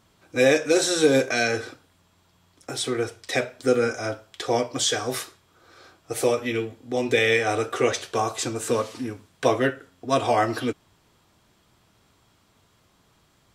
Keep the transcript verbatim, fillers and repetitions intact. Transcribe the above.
Uh, this is a, a, a sort of tip that I, I taught myself. I thought, you know, one day I had a crushed box and I thought, you know, buggered, what harm can it